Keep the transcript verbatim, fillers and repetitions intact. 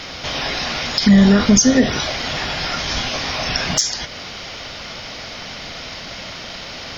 And that was it.